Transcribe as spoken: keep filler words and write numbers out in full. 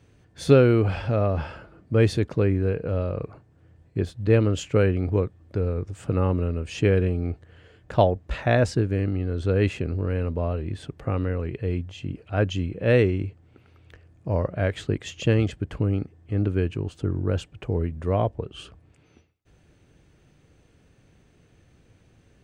So uh, basically, the, uh, it's demonstrating what the, the phenomenon of shedding called passive immunization, where antibodies, primarily I G A, are actually exchanged between individuals through respiratory droplets.